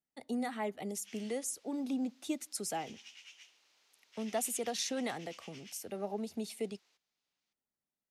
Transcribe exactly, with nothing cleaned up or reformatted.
innerhalb eines Bildes unlimitiert zu sein. Und das ist ja das Schöne an der Kunst, oder warum ich mich für die